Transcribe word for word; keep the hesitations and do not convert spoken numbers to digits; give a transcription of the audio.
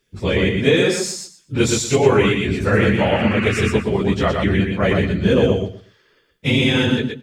play this. The story is very involved. Like I said before, the jockey right in the middle. And